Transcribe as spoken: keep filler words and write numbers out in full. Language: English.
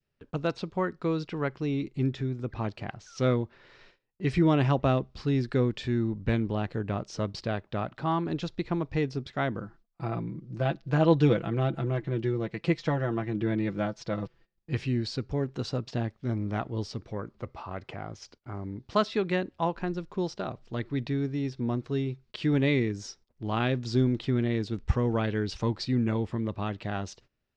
but that support goes directly into the podcast. So if you want to help out, please go to ben blacker dot substack dot com and just become a paid subscriber. Um, that, that'll do it. I'm not, I'm not going to do like a Kickstarter. I'm not going to do any of that stuff. If you support the Substack, then that will support the podcast. Um, plus you'll get all kinds of cool stuff. Like we do these monthly Q and A's, live Zoom Q and A's with pro writers, folks you know from the podcast.